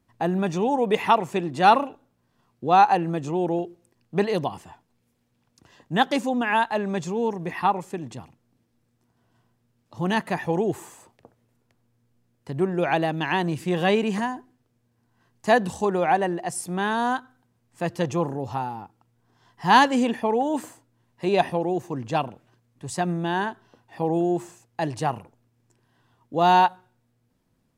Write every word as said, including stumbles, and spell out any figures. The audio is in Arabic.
المجرور بحرف الجر والمجرور بالإضافة. نقف مع المجرور بحرف الجر. هناك حروف تدل على معاني في غيرها تدخل على الأسماء فتجرها، هذه الحروف هي حروف الجر، تسمى حروف الجر.